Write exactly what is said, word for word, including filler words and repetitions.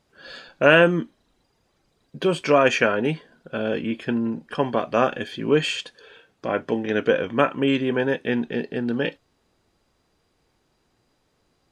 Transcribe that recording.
Um, it does dry shiny. Uh, you can combat that if you wished by bunging a bit of matte medium in it in, in, in the mix.